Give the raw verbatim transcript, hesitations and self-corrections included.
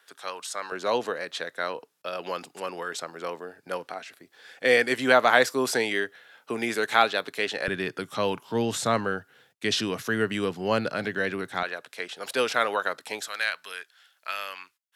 the code Summer's Over at checkout. Uh, one one word, Summer's Over, no apostrophe. And if you have a high school senior who needs their college application edited, the code Cruel Summer gets you a free review of one undergraduate college application. I'm still trying to work out the kinks on that, but um,